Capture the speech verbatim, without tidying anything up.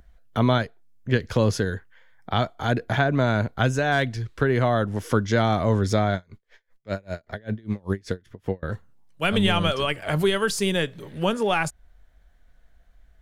I might get closer. I I had my I zagged pretty hard for Ja over Zion, but uh, I gotta do more research before. Wembanyama, like, have we ever seen it? When's the last